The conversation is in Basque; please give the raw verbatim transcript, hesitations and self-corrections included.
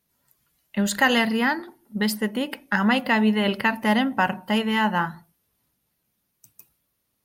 Euskal Herrian, bestetik, Hamaika Bide elkartearen partaidea da.